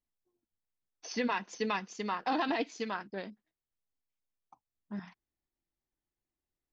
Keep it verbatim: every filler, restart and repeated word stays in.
骑马，骑马，骑马，哦，他们还骑马，对，哎，